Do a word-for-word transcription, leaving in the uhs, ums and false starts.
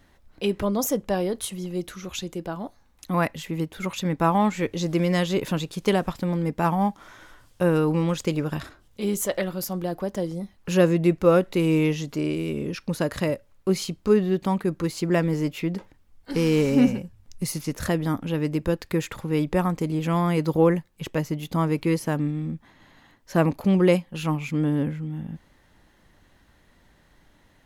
Et pendant cette période, tu vivais toujours chez tes parents ? Ouais, je vivais toujours chez mes parents. Je, j'ai déménagé, enfin j'ai quitté l'appartement de mes parents euh, au moment où j'étais libraire. Et ça, elle ressemblait à quoi ta vie ? J'avais des potes et j'étais, je consacrais aussi peu de temps que possible à mes études. Et, et c'était très bien. J'avais des potes que je trouvais hyper intelligents et drôles. Et je passais du temps avec eux. Ça me, ça me comblait. Genre, je me... Je me...